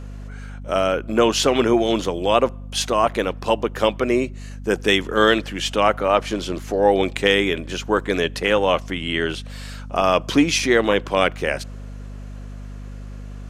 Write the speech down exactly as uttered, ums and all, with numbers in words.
uh, know someone who owns a lot of stock in a public company that they've earned through stock options and four oh one k and just working their tail off for years, uh, please share my podcast.